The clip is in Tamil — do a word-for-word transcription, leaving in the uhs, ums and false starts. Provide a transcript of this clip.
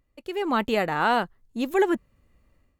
வைக்கவே மாட்டியாடா இவ்வளவு